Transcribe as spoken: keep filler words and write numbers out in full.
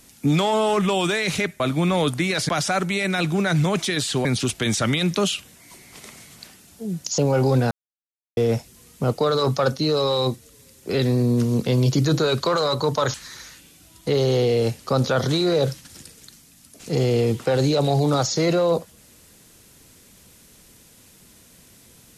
no lo deje algunos días pasar bien algunas noches o en sus pensamientos? Tengo alguna. Eh, me acuerdo un partido en, en Instituto de Córdoba, Copa eh, contra River. Eh, perdíamos uno a cero.